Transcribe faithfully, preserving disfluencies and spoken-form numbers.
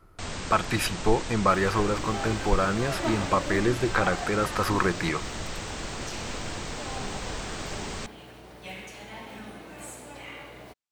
Participó en varias obras contemporáneas y en papeles de carácter hasta su retiro.